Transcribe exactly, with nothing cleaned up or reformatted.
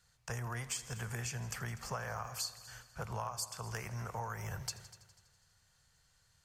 They reached the Division three playoffs, but lost to Leyton Orient.